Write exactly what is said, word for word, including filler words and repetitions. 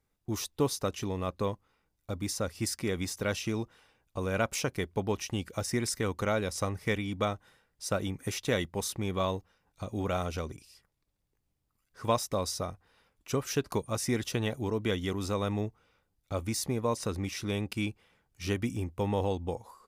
Už to stačilo na to, aby sa Chiskija vystrašil, ale Rabšake, pobočník asýrskeho kráľa Sancheríba, sa im ešte aj posmieval a urážal ich. Chvastal sa, čo všetko Asýrčania urobia Jeruzalému, a vysmieval sa z myšlienky, že by im pomohol Boh.